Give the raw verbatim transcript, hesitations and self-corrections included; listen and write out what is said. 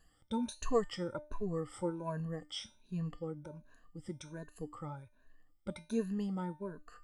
"Don't torture a poor, forlorn wretch," he implored them with a dreadful cry, "but give me my work.